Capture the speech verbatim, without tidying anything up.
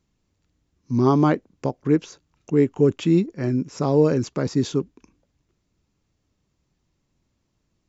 Marmite Pork Ribs Kuih Kochi and Sour and Spicy Soup